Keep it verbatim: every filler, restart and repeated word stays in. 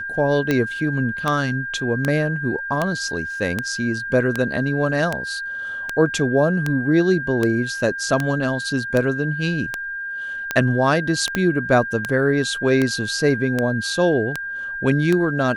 quality of humankind to a man who honestly thinks he is better than anyone else, or to one who really believes that someone else is better than he? And why dispute about the various ways of saving one's soul when you are not